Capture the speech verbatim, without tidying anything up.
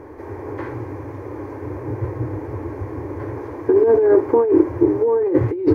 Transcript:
Another point warning, these